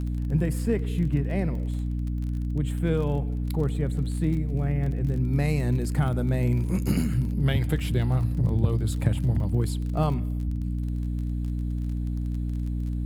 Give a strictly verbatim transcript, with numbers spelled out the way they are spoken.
And day six, you get animals, which fill, of course, you have some sea, land, and then man is kind of the main main fixture there. I'm going to lower this, catch more of my voice. Um,